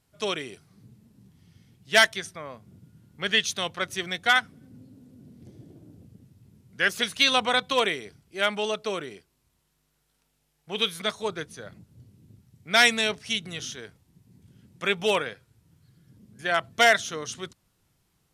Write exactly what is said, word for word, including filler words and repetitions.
якісного медичного працівника, де в сільській лабораторії і амбулаторії будуть знаходитися найнеобхідніші прибори для першого швидкого